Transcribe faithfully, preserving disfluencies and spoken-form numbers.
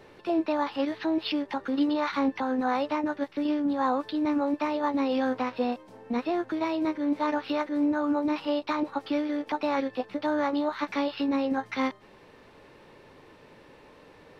時点ではヘルソン州とクリミア半島の間の物流には大きな問題はないようだぜ。なぜウクライナ軍がロシア軍の主な兵站補給ルートである鉄道網を破壊しないのか。